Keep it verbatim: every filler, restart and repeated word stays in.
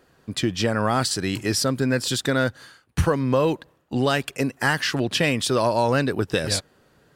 to generosity is something that's just going to promote like an actual change. So I'll, I'll end it with this. Yeah.